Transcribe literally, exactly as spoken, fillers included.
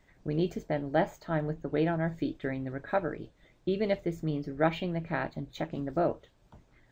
We need to spend less time with the weight on our feet during the recovery, even if this means rushing the catch and checking the boat.